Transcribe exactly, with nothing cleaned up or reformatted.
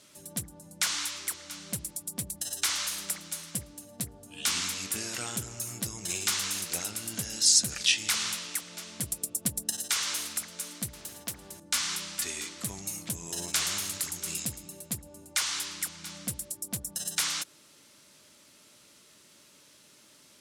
Liberandomi dall'esserci, decomponendomi,